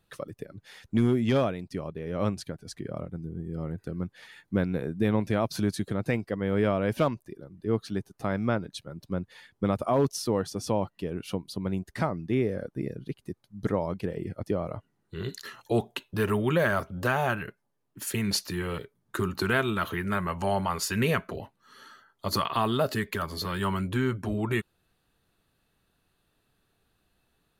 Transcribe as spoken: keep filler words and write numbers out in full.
kvaliteten. Nu gör inte jag det. Jag önskar att jag ska göra det. Nu gör jag inte. Men, men det är någonting jag absolut skulle kunna tänka mig att göra i framtiden. Det är också lite time management. Men, men att outsourca saker som, som man inte kan, det är, det är en riktigt bra grej att göra. Mm. Och det roliga är att där finns det ju kulturella skillnader med vad man ser ner på. Alltså alla tycker att alltså, ja men du borde ju